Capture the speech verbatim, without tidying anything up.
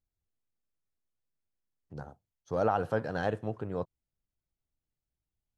نعم. سؤال على فجأة أنا عارف ممكن يوتر.